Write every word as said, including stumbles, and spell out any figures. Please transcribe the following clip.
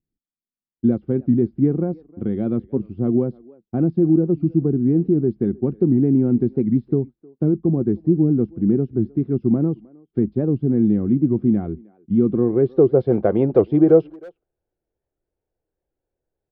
Las fértiles tierras, regadas por sus aguas, han asegurado su supervivencia desde el cuarto milenio antes de Cristo, tal como atestiguan los primeros vestigios humanos fechados en el Neolítico final y otros restos de asentamientos íberos